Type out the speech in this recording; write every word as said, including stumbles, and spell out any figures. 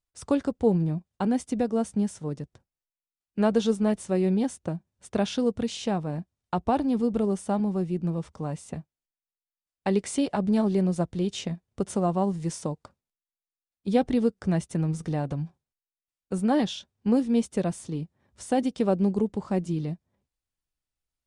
Сколько помню, она с тебя глаз не сводит. Надо же знать свое место, страшила прыщавая, а парня выбрала самого видного в классе. Алексей обнял Лену за плечи, поцеловал в висок. Я привык к Настиным взглядам. Знаешь, мы вместе росли, в садике в одну группу ходили.